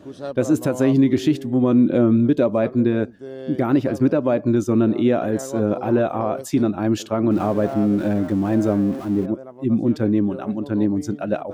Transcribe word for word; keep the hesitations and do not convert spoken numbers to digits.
Das ist tatsächlich eine Geschichte, wo man ähm, Mitarbeitende gar nicht als Mitarbeitende, sondern eher als äh, alle ziehen an einem Strang und arbeiten äh, gemeinsam an dem, im Unternehmen und am Unternehmen und sind alle auch